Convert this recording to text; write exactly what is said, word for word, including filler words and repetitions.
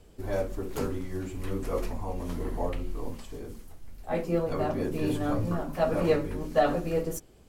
had for thirty years and moved to Oklahoma and go to Bartlesville instead. Ideally, that, that would be, be no, no, that would that be would a be. that would be a dis-